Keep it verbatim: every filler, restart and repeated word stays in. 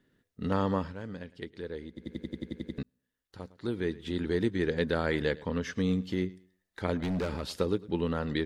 Namahrem erkeklere tatlı ve cilveli bir eda ile konuşmayın ki, kalbinde hastalık bulunan bir